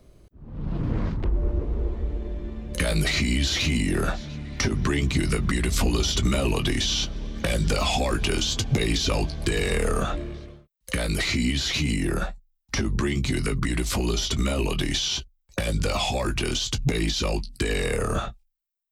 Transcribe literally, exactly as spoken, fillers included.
And he's here to bring you the beautifulest melodies and the hardest bass out there. And he's here to bring you the beautifulest melodies and the hardest bass out there.